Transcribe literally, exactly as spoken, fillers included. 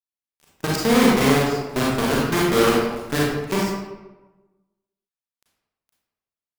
The story deals with the little girl that just